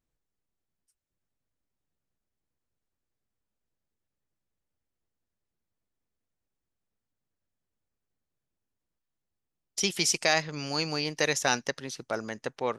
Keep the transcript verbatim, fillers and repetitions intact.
Sí, física es muy, muy interesante, principalmente por